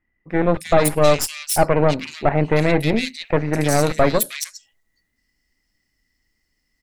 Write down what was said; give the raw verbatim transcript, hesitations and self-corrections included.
Que los paisas, ah, perdón, la gente de Medellín, que así se le llama a los paisas,